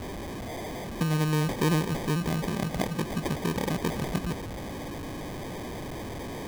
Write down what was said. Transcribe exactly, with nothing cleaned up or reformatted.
Another male student is seen dancing and practicing to see the rest of the